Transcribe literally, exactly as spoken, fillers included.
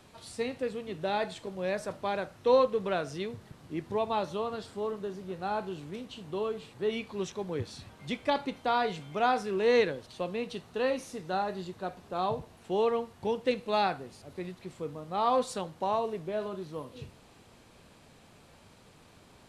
quatrocentas unidades como essa para todo o Brasil e para o Amazonas foram designados vinte e dois veículos como esse. De capitais brasileiras, somente três cidades de capital foram contempladas. Acredito que foi Manaus, São Paulo e Belo Horizonte.